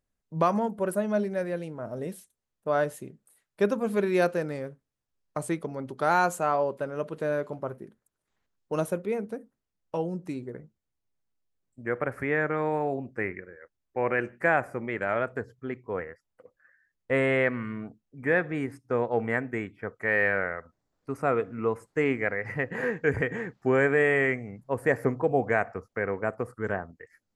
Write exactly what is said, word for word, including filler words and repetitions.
Vamos por esa misma línea de animales. Te voy a decir, ¿qué tú preferirías tener, así como en tu casa o tener la oportunidad de compartir? ¿Una serpiente o un tigre? Yo prefiero un tigre. Por el caso, mira, ahora te explico esto. Em, yo he visto o me han dicho que, tú sabes, los tigres pueden, o sea, son como gatos, pero gatos grandes.